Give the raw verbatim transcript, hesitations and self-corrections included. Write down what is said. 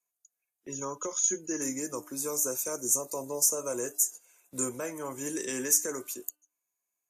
Il est encore subdélégué dans plusieurs affaires des intendants Savalette de Magnanville et L'Escalopier.